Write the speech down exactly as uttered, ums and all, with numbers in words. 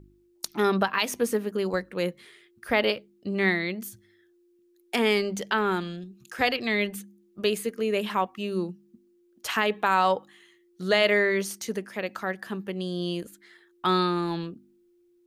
Um, but I specifically worked with credit nerds, and um, credit nerds, basically they help you type out letters to the credit card companies, um,